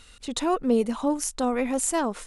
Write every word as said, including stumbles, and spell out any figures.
She told me the whole story herself.